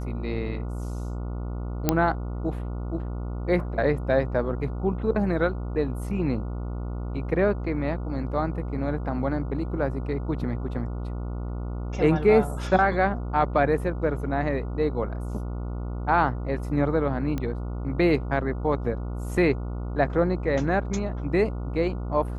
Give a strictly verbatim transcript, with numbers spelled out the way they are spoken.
si les... Una... Uf, uf, esta, esta, esta, porque es cultura general del cine. Y creo que me había comentado antes que no eres tan buena en películas, así que escúcheme, escúcheme, escúcheme. Qué ¿En qué malvado. saga aparece el personaje de Legolas? A. El Señor de los Anillos. B. Harry Potter. C. La Crónica de Narnia. D. Game of